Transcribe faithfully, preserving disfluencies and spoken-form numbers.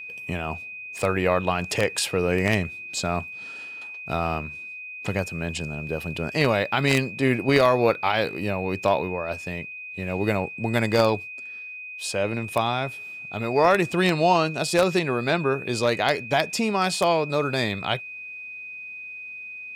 you know, thirty-yard line ticks for the game. So, um, forgot to mention that I'm definitely doing it. Anyway, I mean, dude, we are what I, you know, what we thought we were, I think. You know, we're going to we're gonna go seven and five. I mean, we're already three and one. That's the other thing to remember is, like, I that team I saw, Notre Dame, I